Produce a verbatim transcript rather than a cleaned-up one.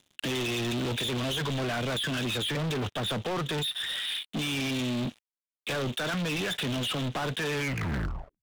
eh, lo que se conoce como la racionalización de los pasaportes, y que adoptaran medidas que no son parte de,